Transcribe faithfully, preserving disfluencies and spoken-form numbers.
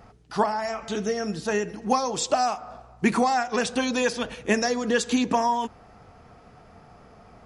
cry out to them to say, whoa, stop, be quiet, let's do this. And they would just keep on.